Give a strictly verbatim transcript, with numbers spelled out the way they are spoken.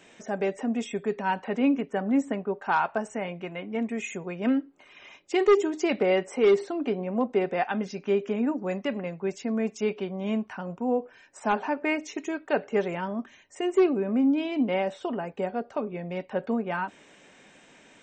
Sabe Samdi Shuguta Taringi Zamni Sanguka Basangin Yandu Shuim. Jindu Juji Be Tse Sumgi Nimu Bebe Amjige Genyu Wendim Linguichimu Jigin Tangbu Salhabe Chidu Gaptiriang Sinzi Wimini Ne Sula Gera To Yume Taduya.